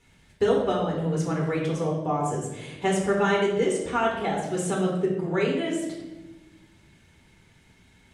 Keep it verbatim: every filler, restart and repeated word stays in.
Bill Bowen, who was one of Rachel's old bosses, has provided this podcast with some of the greatest